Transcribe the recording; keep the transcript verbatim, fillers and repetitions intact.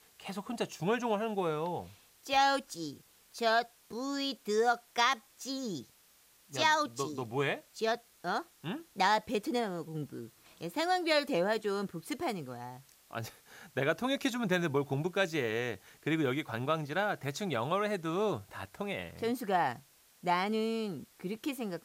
계속 혼자 중얼중얼하는 거예요. 짜오지, 젖 부위 더갑지. 짜오지. 너, 너 뭐해? 젖, 어? 응? 나 베트남어 공부. 상황별 대화 좀 복습하는 거야. 아니, 내가 통역해주면 되는데 뭘 공부까지 해. 그리고 여기 관광지라 대충 영어로 해도 다 통해. 전수가, 나는 그렇게 생각해.